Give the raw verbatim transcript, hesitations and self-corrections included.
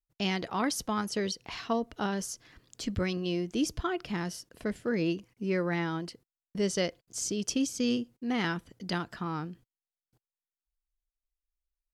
And our sponsors help us to bring you these podcasts for free year-round. Visit c t c math dot com.